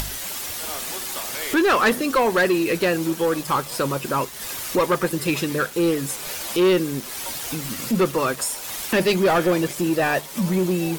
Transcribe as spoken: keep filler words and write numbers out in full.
But no, I think already, again, we've already talked so much about what representation there is in the books. I think we are going to see that really